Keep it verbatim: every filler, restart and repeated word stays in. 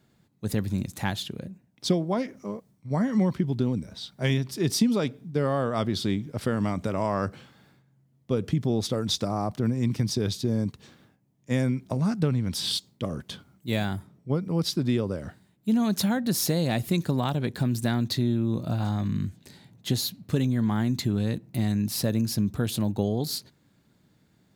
with everything attached to it. So why uh, why aren't more people doing this? I mean, it's, it seems like there are obviously a fair amount that are, but people start and stop. They're inconsistent, and a lot don't even start. Yeah. What what's the deal there? You know, it's hard to say. I think a lot of it comes down to um, just putting your mind to it and setting some personal goals.